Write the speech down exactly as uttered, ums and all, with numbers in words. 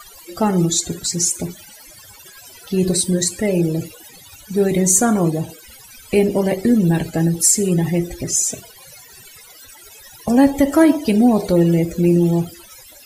kannustuksesta. Kiitos myös teille, joiden sanoja en ole ymmärtänyt siinä hetkessä. Olette kaikki muotoilleet minua